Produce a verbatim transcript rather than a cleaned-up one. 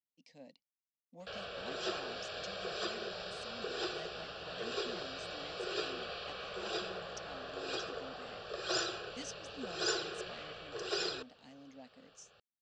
he could, working odd jobs until he hired an ensemble led by blind pianist Lance King at the Half Moon Hotel in Montego Bay. This was the moment that inspired him to found Island Records.